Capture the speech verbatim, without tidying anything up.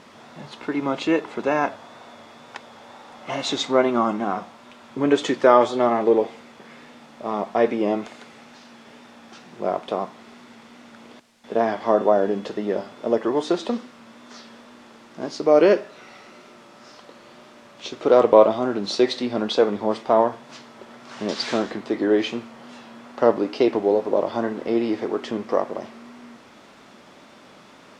that's pretty much it for that. And it's just running on uh, Windows two thousand on our little uh, I B M laptop that I have hardwired into the uh, electrical system. That's about it. Should put out about one hundred sixty, one hundred seventy horsepower in its current configuration. Probably capable of about one hundred eighty if it were tuned properly.